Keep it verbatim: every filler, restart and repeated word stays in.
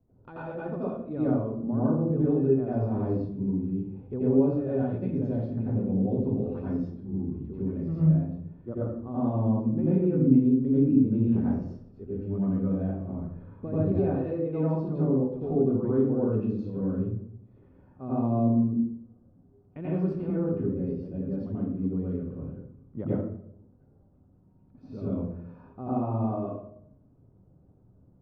I, I thought, you know, Marvel billed it as a heist movie. It was, and I think it's actually kind of a multiple heist movie to an extent. Yep. Um, maybe a mini, maybe mini heist, if you want to go that far. But yeah, it, it also told, told a great origin story. Um, and it was character-based, I guess might be the way to put it. Yeah. yeah. So, uh,